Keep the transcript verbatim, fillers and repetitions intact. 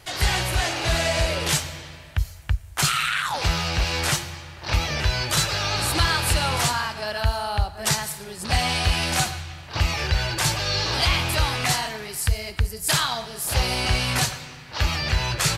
It's all the same.